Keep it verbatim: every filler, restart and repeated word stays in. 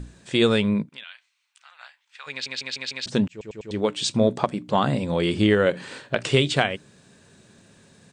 feeling, you know, I don't know, feeling a, you watch a small puppy playing, or you hear a, a keychain.